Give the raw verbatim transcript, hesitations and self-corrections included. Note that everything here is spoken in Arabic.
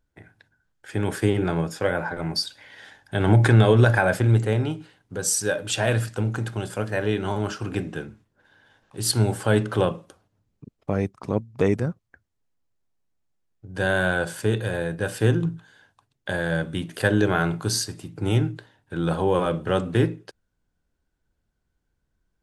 فين وفين لما بتفرج على حاجة مصري. انا ممكن اقول لك على فيلم تاني، بس مش عارف انت ممكن تكون اتفرجت عليه لان هو مشهور جدا. اسمه فايت كلاب. فايت كلاب ده ايه ده؟ ده في آه، ده فيلم آه، بيتكلم عن قصة اتنين، اللي هو براد بيت